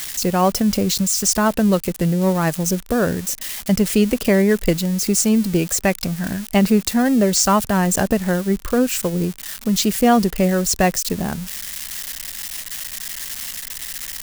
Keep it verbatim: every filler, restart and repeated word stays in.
resisted all temptations to stop and look at the new arrivals of birds, and to feed the carrier pigeons who seemed to be expecting her, and who turned their soft eyes up at her reproachfully when she failed to pay her respects to them.